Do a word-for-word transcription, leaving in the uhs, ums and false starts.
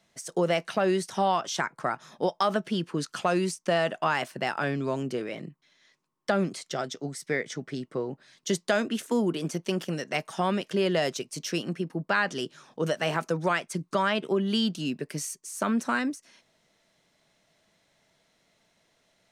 or their closed heart chakra or other people's closed third eye for their own wrongdoing. Don't judge all spiritual people. Just don't be fooled into thinking that they're karmically allergic to treating people badly or that they have the right to guide or lead you, because sometimes